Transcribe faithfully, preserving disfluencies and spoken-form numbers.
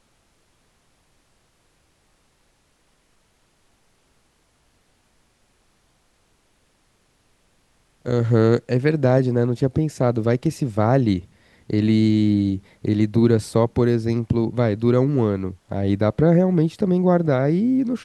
Aham, é verdade, né? Não tinha pensado. Vai que esse vale, ele, ele dura só, por exemplo, vai, dura um ano. Aí dá pra realmente também guardar e ir no